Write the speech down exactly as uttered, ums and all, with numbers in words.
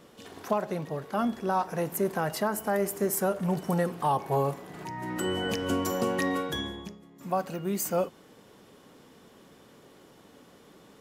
Foarte important la rețeta aceasta este să nu punem apă. Va trebui să